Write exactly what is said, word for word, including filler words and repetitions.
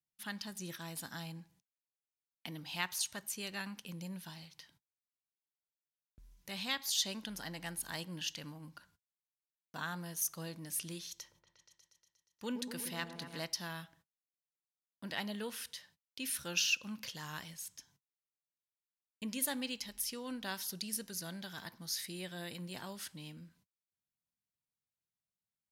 Fantasiereise ein, einem Herbstspaziergang in den Wald. Der Herbst schenkt uns eine ganz eigene Stimmung. Warmes, goldenes Licht, bunt gefärbte Blätter und eine Luft, die frisch und klar ist. In dieser Meditation darfst du diese besondere Atmosphäre in dir aufnehmen.